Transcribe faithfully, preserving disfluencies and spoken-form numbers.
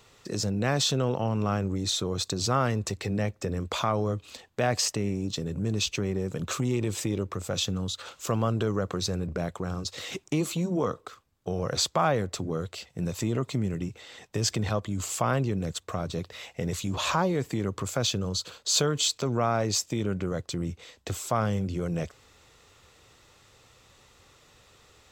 is a national online resource designed to connect and empower backstage and administrative and creative theater professionals from underrepresented backgrounds. If you work or aspire to work in the theater community, this can help you find your next project. And if you hire theater professionals, search the Rise Theater Directory to find your next